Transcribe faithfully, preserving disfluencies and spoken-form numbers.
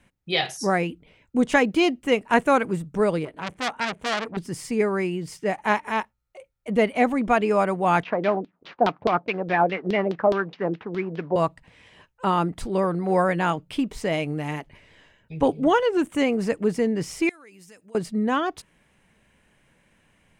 Yes. Right. Which I did think, I thought it was brilliant. I thought I thought it was a series that I, I, that everybody ought to watch. I don't stop talking about it and then encourage them to read the book um, to learn more, and I'll keep saying that. Mm-hmm. But one of the things that was in the series that was not